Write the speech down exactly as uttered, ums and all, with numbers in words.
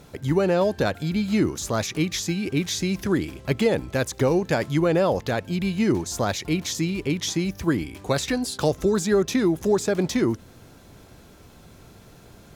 unl.edu slash HCHC3. Again, that's go.unl.edu slash HCHC3. Questions? Call four oh two, four seven two